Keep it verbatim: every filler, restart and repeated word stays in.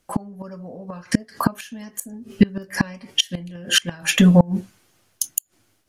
Kung wurde beobachtet Kopfschmerzen, Übelkeit, Schwindel, Schlafstörungen.